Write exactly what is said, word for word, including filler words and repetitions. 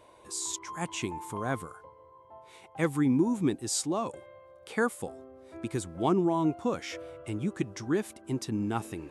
stretching forever. Every movement is slow, careful, because one wrong push and you could drift into nothingness.